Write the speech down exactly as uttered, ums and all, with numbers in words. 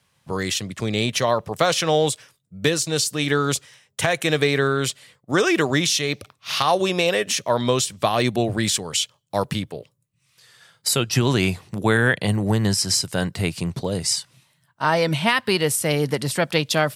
collaboration between H R professionals, business leaders, tech innovators, really to reshape how we manage our most valuable resource, our people. So, Julie, where and when is this event taking place? I am happy to say that Disrupt H R